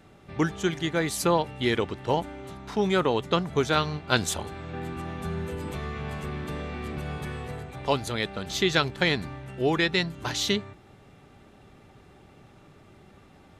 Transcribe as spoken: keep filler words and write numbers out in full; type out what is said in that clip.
물줄기가 있어 예로부터 풍요로웠던 고장 안성. 번성했던 시장터엔 오래된 맛이